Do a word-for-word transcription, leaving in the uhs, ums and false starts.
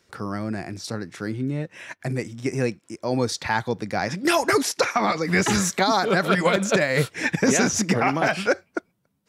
Corona and started drinking it, and that he, he like he almost tackled the guy. He's like, no, no, stop. I was like, this is Scott every Wednesday. This yeah, is Scott. Pretty much.